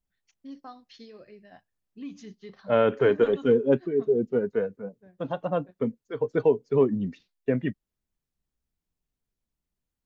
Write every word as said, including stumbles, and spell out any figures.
西方 P U A 的励志鸡汤。呃，对对对，呃，对对对对对，对但他但他对本最后最后最后影片并